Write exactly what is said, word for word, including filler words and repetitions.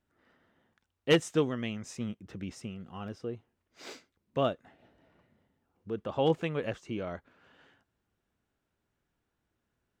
It still remains seen, to be seen, honestly. But with the whole thing with F T R,